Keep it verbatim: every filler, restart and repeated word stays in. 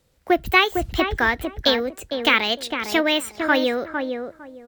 Gwibdaith, pibgod, uwd, garej, llywys, hoyw.